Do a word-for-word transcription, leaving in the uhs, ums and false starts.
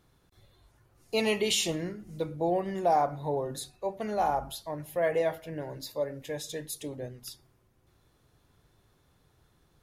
In addition, the Bourne Lab holds open labs on Friday afternoons for interested students.